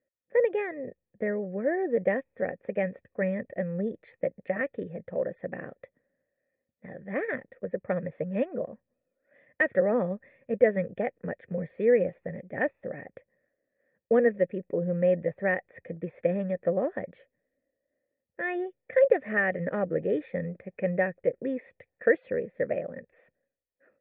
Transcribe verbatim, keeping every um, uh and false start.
Then again, there were the death threats against Grant and Leach that Jackie had told us about. Now that was a promising angle. After all, it doesn't get much more serious than a death threat. One of the people who made the threats could be staying at the lodge. I kind of had an obligation to conduct at least cursory surveillance.